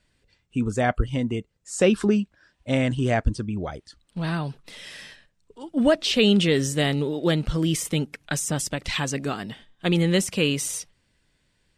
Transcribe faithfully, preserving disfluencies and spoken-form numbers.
He was apprehended safely, and he happened to be white. Wow. What changes then when police think a suspect has a gun? I mean, in this case,